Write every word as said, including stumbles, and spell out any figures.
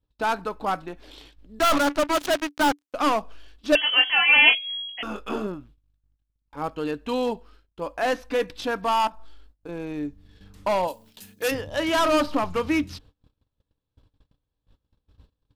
Tak, dokładnie. Dobra, to możemy tak, o, że... A to nie tu, to escape trzeba. Yy, o, yy, Jarosław, no widz.